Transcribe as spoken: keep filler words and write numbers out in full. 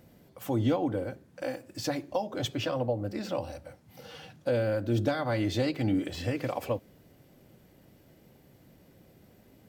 voor Joden uh, zij ook een speciale band met Israël hebben. Uh, dus daar waar je zeker nu, zeker de afgelopen